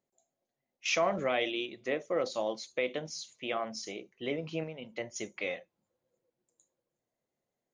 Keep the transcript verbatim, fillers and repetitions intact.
Sean Riley therefore assaults Peyton's fiancee, leaving him in intensive care.